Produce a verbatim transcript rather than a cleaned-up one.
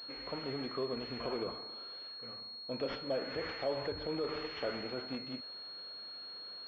kommt nicht um die Kurve, nicht im Korridor. Genau. Und das mal sechstausendsechshundert Scheiben, das heißt die, die